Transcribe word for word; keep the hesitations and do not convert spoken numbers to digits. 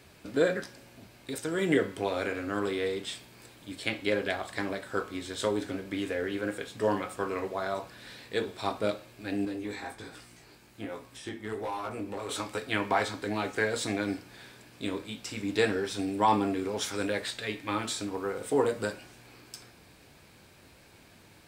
But if they're in your blood at an early age, you can't get it out. It's kind of like herpes. It's always going to be there. Even if it's dormant for a little while, it will pop up, and then you have to, you know, shoot your wad and blow something, you know, buy something like this, and then, you know, eat T V dinners and ramen noodles for the next eight months in order to afford it. But